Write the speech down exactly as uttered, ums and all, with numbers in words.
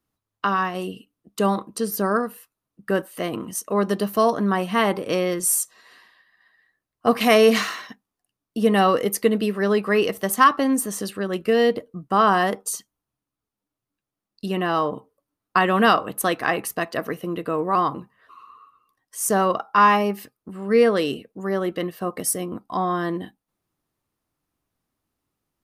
I don't deserve good things, or the default in my head is, okay, you know, it's going to be really great if this happens. This is really good, but, you know, I don't know. It's like I expect everything to go wrong. So I've really, really been focusing on